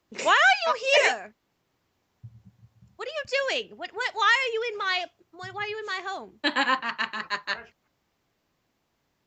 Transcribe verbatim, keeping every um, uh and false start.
Why are you here? What are you doing? What? What? Why are you in my? Why are you in my home?